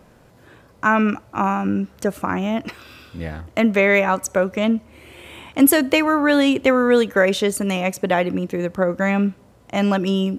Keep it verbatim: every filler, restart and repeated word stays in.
I'm um, defiant. Yeah. And very outspoken. And so they were really they were really gracious, and they expedited me through the program and let me